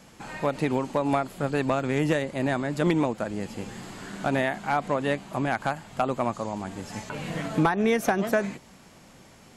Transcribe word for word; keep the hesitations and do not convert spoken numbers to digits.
પરથી રોડ પર મારફતે બહાર વહી જાય એને અમે જમીનમાં ઉતારીએ છીએ અને આ પ્રોજેક્ટ અમે આખા તાલુકામાં કરવા માંગીએ છીએ. માનનીય સાંસદ